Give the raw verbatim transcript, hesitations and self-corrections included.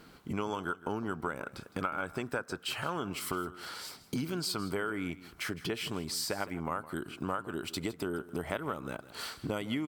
You no longer own your brand. And I think that's a challenge for even some very traditionally savvy marketers, marketers to get their, their head around that. Now, you